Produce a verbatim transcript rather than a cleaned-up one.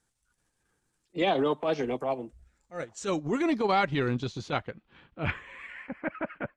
Yeah, real pleasure. No problem. All right. So we're going to go out here in just a second. Uh,